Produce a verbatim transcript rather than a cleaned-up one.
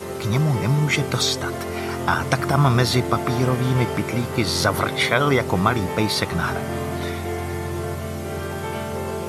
k němu nemůže dostat. A tak tam mezi papírovými pytlíky zavrčel jako malý pejsek na hraní.